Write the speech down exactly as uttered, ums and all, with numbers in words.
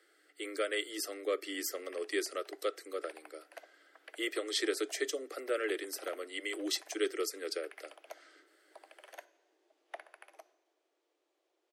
인간의 이성과 비이성은 어디에서나 똑같은 것 아닌가. 이 병실에서 최종 판단을 내린 사람은 이미 오십 줄에 들어선 여자였다.